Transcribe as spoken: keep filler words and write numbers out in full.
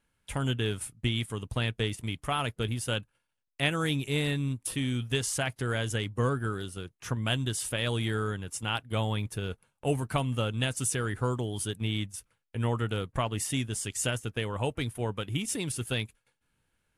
alternative beef or the plant-based meat product, but he said entering into this sector as a burger is a tremendous failure, and it's not going to overcome the necessary hurdles it needs in order to probably see the success that they were hoping for. But he seems to think